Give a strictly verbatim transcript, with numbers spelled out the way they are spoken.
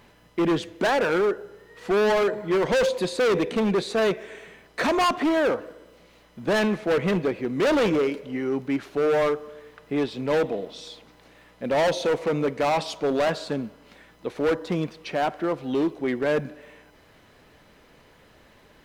It is better for your host to say, the king to say, come up here, than for him to humiliate you before his nobles. And also from the gospel lesson, the fourteenth chapter of Luke, we read